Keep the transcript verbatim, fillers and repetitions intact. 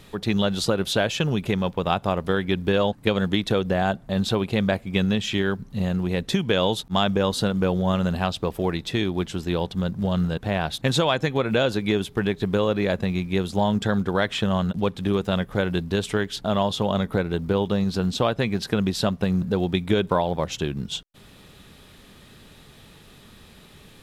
fourteen legislative session, we came up with, I thought, a very good bill. Governor vetoed that, and so we came back again this year, and we had two bills, my bill, Senate Bill one, and then House Bill forty-two, which was the ultimate one that passed. And so I think what it does, it gives predictability. I think it gives long-term direction on what to do with unaccredited districts and also unaccredited buildings, and so I think it's going to be something that will be good for all of our students.